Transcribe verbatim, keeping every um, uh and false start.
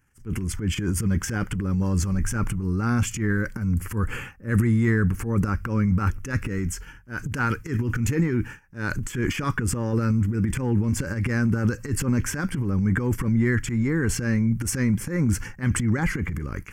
hospitals, which is unacceptable and was unacceptable last year and for every year before that going back decades, uh, that it will continue uh, to shock us all, and we'll be told once again that it's unacceptable, and we go from year to year saying the same things, empty rhetoric if you like.